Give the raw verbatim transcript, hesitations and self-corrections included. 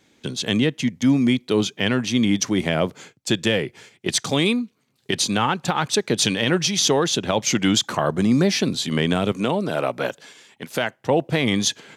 And yet you do meet those energy needs we have today. It's clean. It's non-toxic. It's an energy source that helps reduce carbon emissions. You may not have known that, I bet. In fact, propane's